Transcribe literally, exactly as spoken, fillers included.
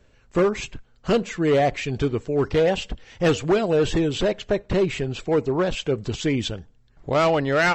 First, Hunt's reaction to the forecast, as well as his expectations for the rest of the season. Well, when you're out